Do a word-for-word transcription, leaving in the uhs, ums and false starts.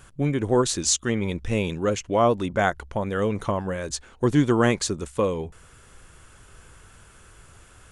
Wounded horses screaming in pain rushed wildly back upon their own comrades or through the ranks of the foe.